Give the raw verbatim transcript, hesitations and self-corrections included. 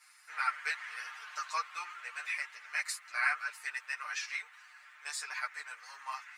مع بدء التقدم لمنحة الماكس لعام ألفين واثنين وعشرين. الناس اللي حابين ان هم